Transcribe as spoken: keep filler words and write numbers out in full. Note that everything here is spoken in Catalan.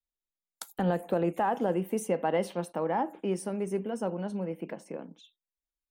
En l'actualitat, l'edifici apareix restaurat i hi són visibles algunes modificacions.